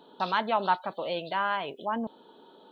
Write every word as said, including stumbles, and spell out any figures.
สามารถยอมรับกับตัวเองได้ว่าหนู